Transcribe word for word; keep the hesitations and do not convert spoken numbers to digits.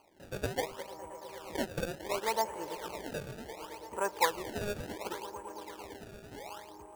Pregleda sljedeće. Broj pozitivnih.